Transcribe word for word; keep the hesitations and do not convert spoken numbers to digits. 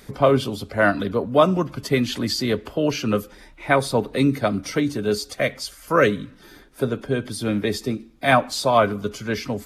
proposals apparently, but one would potentially see a portion of household income treated as tax-free for the purpose of investing outside of the traditional